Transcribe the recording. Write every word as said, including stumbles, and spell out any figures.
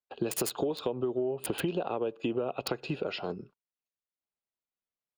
lässt das Großraumbüro für viele Arbeitgeber attraktiv erscheinen.